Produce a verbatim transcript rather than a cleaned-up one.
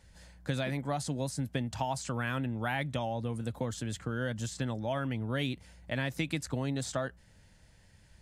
because I think Russell Wilson's been tossed around and ragdolled over the course of his career at just an alarming rate. And I think it's going to start